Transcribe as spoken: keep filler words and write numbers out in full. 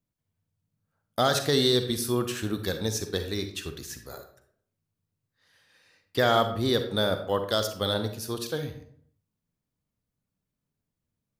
आज का ये एपिसोड शुरू करने से पहले एक छोटी सी बात। क्या आप भी अपना पॉडकास्ट बनाने की सोच रहे हैं?